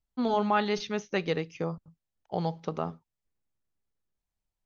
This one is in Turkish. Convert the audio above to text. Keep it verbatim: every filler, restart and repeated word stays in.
normalleşmesi de gerekiyor o noktada.